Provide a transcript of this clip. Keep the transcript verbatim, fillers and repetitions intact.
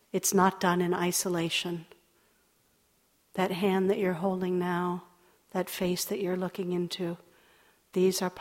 It's not done in isolation. That hand that you're holding now, that face that you're looking into, these are